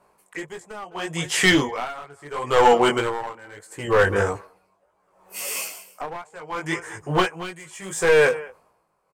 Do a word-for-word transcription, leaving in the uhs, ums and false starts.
If it's not Wendy Chu, I honestly don't know what women are on N X T right now. I watched that Wendy Wendy Chu said